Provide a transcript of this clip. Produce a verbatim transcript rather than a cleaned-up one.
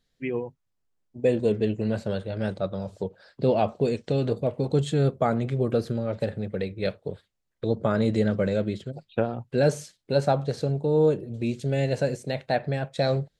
भी हो। बिल्कुल बिल्कुल, मैं समझ गया। मैं बताता हूँ आपको। तो आपको एक तो देखो, आपको कुछ पानी की बोतल्स मंगा के रखनी पड़ेगी आपको, तो पानी देना पड़ेगा बीच में। अच्छा। प्लस प्लस आप जैसे उनको बीच में जैसा स्नैक टाइप में आप चाहे